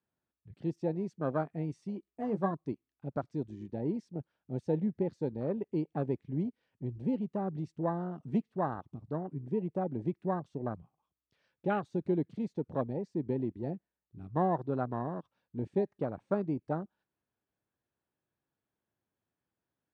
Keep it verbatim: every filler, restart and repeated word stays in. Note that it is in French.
Le christianisme va ainsi inventer, à partir du judaïsme, un salut personnel et, avec lui, une véritable histoire, victoire, pardon, une véritable victoire sur la mort. Car ce que le Christ promet, c'est bel et bien la mort de la mort, le fait qu'à la fin des temps,